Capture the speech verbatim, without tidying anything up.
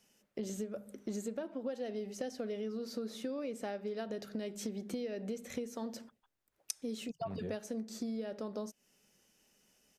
Je sais pas, je sais pas pourquoi j'avais vu ça sur les réseaux sociaux et ça avait l'air d'être une activité euh, déstressante. Et je suis le genre de Ok. personne qui a tendance